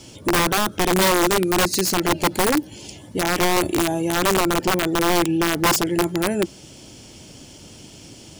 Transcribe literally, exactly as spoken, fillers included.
இதோட பெருமை வந்து விவரித்து சொல்கிறதுக்கு யாரும் யாரும் உலகத்தில் வரவே இல்லை அப்படின்னு சொல்லி என்ன பண்ணுறாரு.